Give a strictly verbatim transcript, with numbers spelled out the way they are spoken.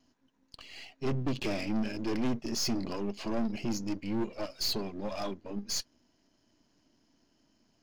It became the lead single from his debut solo album,